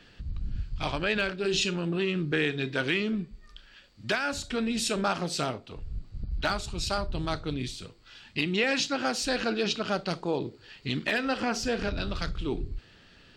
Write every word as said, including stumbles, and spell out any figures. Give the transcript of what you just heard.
חכמינו הקדושים אומרים בנדרים, דס קוניסו מה חסרתו? דס חסרתו מה קוניסו? אם יש לך שכל, יש לך את הכל. אם אין לך שכל, אין לך כלום.